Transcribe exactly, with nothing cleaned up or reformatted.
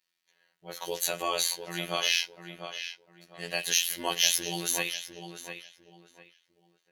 with kurzer voice, rewash, rewash, and that is much smaller safe, smaller safe, smaller safe.